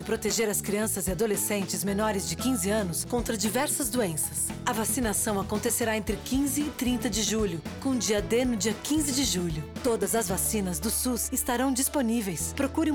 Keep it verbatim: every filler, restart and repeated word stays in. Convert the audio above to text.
Proteger as crianças e adolescentes menores de quinze anos contra diversas doenças. A vacinação acontecerá entre quinze e trinta de julho, com dia D no dia quinze de julho. Todas as vacinas do SUS estarão disponíveis. Procure